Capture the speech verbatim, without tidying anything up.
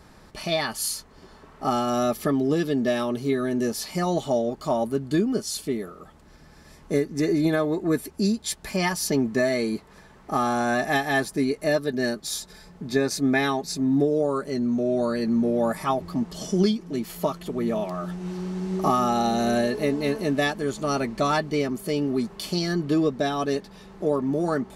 pass uh, from living down here in this hellhole called the Doomosphere. It, you know, with each passing day, uh, as the evidence just mounts more and more and more how completely fucked we are. Uh, and, and, and that there's not a goddamn thing we can do about it, or more important,